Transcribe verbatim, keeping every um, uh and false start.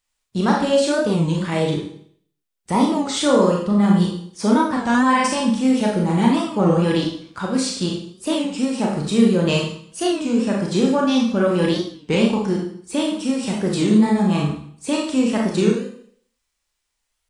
今定商店に変える。材木商を営み、その傍らせんきゅうひゃくななねん頃より、株式、せんきゅうひゃくじゅうよねん、せんきゅうひゃくじゅうごねん頃より、米国、せんきゅうひゃくじゅうななねん、せんきゅうひゃくじゅう